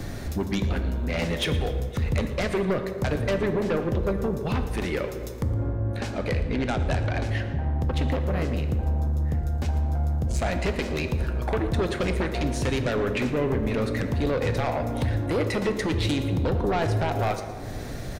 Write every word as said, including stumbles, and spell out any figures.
would be unmanageable. And every look out of every window would look like the W A P video. Okay, maybe not that bad, but you get what I mean. Scientifically, according to a twenty thirteen study by Rodrigo Ramirez Campillo et al., they attempted to achieve localized fat loss